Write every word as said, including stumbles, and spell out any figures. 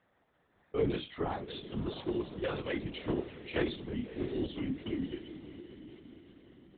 bonus tracks and the scores of the animated short Chase Me will also included.